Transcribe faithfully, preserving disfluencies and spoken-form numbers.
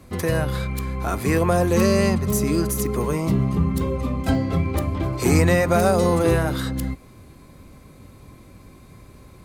האוויר מלא בציוץ ציפורים, הנה בא אורח